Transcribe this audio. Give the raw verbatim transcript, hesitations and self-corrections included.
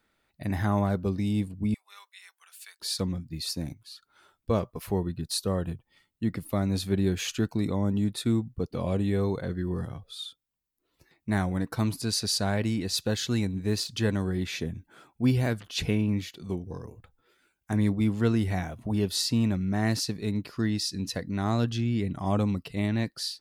and how I believe we will be able to fix some of these things. But before we get started, you can find this video strictly on YouTube, but the audio everywhere else. Now, when it comes to society, especially in this generation, we have changed the world. I mean, we really have. We have seen a massive increase in technology and auto mechanics.